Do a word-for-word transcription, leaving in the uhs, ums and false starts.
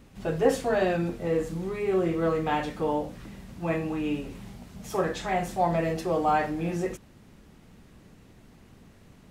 So this room is really, really magical when we sort of transform it into a live music.